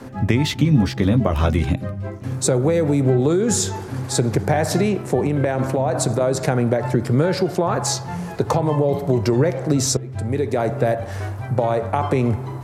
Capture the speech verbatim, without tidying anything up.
देश की मुश्किलें बढ़ा दी हैं। So where we will lose some capacity for inbound flights of those coming back through commercial flights, the Commonwealth will directly seek to mitigate that by upping